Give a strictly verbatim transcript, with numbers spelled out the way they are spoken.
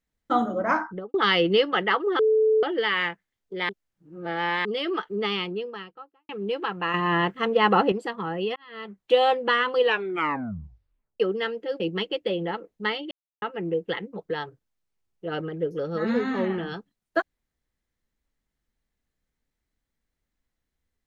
hơn được rồi đó. Đúng rồi, nếu mà đóng hơn đó là là và nếu mà nè, nhưng mà có cái nếu mà bà tham gia bảo hiểm xã hội á, trên ba mươi lăm ví dụ năm thứ thì mấy cái tiền đó mấy cái đó mình được lãnh một lần, rồi mình được hưởng lương hưu À, nữa. tức